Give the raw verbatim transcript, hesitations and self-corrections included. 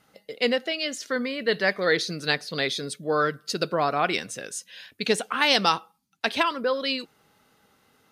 And the thing is, for me, the declarations and explanations were to the broad audiences, because I am a accountability